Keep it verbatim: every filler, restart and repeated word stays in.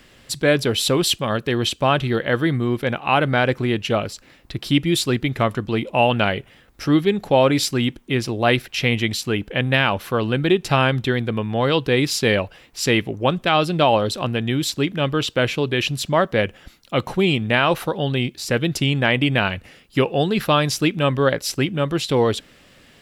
These beds are so smart, they respond to your every move and automatically adjust to keep you sleeping comfortably all night. Proven quality sleep is life-changing sleep. And now, for a limited time during the Memorial Day sale, save one thousand dollars on the new Sleep Number Special Edition Smart Bed, a queen, now for only seventeen ninety-nine. You'll only find Sleep Number at Sleep Number stores